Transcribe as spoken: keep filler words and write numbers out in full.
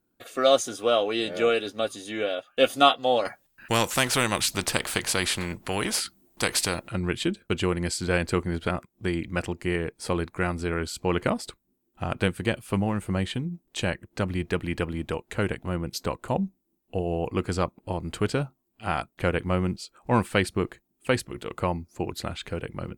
For us as well. We enjoy yeah. it as much as you have, if not more. Well, thanks very much to the Tech Fixation boys, Dexter and Richard, for joining us today and talking about the Metal Gear Solid Ground Zero spoilercast. Uh, don't forget, for more information, check w w w dot codec moments dot com or look us up on Twitter at Codec Moments or on Facebook, facebook dot com forward slash Codec Moments.